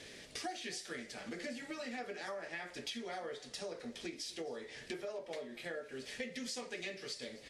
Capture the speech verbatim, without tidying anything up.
Precious screen time, because you really have an hour and a half to two hours to tell a complete story, develop all your characters, and do something interesting.